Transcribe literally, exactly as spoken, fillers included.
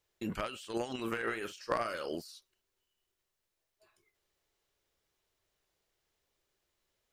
in posts along the various trails.